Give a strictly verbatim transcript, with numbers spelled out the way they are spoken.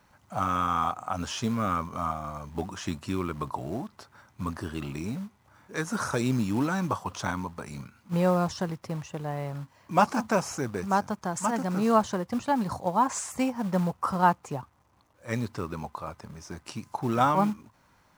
האנשים שהגיעו לבגרות, מגרילים, איזה חיים יהיו להם בחודשיים הבאים? מי יהיו השליטים שלהם? מה אתה תעשה בעצם? מה אתה תעשה? גם מי יהיו השליטים שלהם? לכאורה שיא הדמוקרטיה. אין יותר דמוקרטיה מזה, כי כולם,